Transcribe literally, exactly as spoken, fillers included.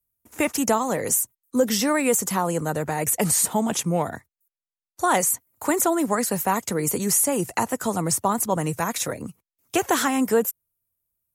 fifty dollars, luxurious Italian leather bags, and so much more. Plus, Quince only works with factories that use safe, ethical, and responsible manufacturing. Get the high-end goods